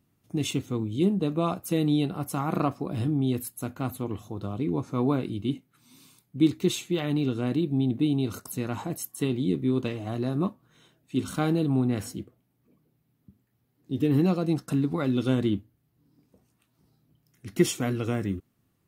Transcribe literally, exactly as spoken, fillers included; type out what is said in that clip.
نشفويا. دابا ثانيا أتعرف أهمية التكاثر الخضري وفوائده بالكشف عن الغريب من بين الاقتراحات التالية بوضع علامة في الخانة المناسبة. إذن هنا غادي نقلبوا على الغريب، الكشف على الغريب.